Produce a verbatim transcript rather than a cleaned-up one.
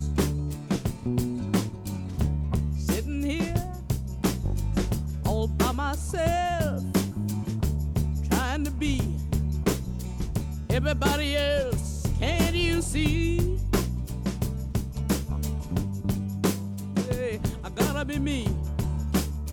Sitting here all by myself, trying to be everybody else. Can't you see? Hey, I gotta be me.